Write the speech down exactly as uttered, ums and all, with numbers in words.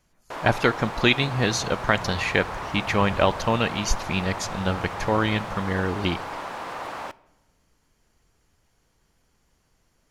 After completing his apprenticeship, he joined Altona East Phoenix in the Victorian Premier League.